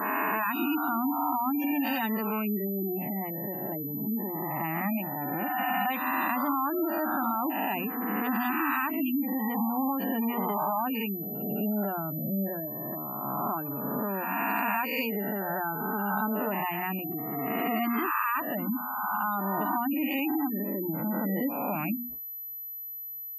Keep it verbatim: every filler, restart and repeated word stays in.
undergoing and but as an onlooker from outside, there's nothing happening because there's no motion is dissolving in the in the solvent. So that way this has come to a dynamic. So when this happens, um, the concentration of the solution from this point